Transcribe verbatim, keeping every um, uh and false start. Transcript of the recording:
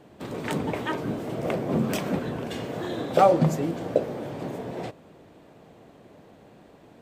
Ciao, sì.